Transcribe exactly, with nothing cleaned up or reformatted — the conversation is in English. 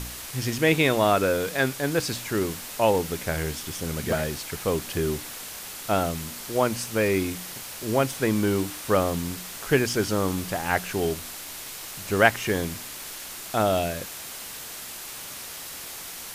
Because he's making a lot of, and, and this is true of all of the Cahiers du Cinema guys, right. Truffaut too. Um, once they once they move from criticism to actual direction, uh,